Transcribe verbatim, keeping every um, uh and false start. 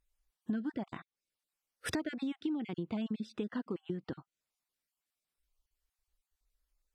信忠、再び雪村に対面してかく言うと、